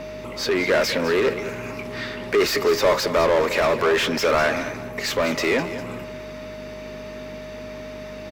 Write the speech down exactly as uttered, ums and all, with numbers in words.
so you guys can read it. Basically talks about all the calibrations that I explained to you.